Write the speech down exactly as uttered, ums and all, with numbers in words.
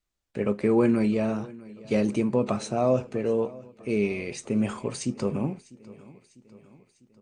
Pero qué bueno, ya, ya el tiempo ha pasado, espero eh, esté mejorcito, ¿no?